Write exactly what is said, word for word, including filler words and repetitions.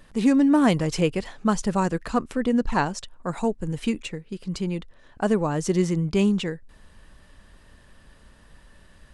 The human mind, I take it, must have either comfort in the past or hope in the future, he continued. Otherwise it is in danger.